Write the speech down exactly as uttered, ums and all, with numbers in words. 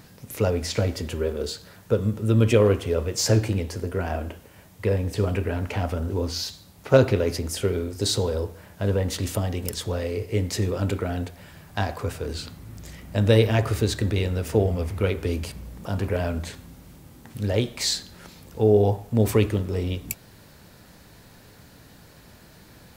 flowing straight into rivers, but the majority of it soaking into the ground, going through underground caverns, was percolating through the soil and eventually finding its way into underground aquifers. And they aquifers can be in the form of great big underground lakes, or more frequently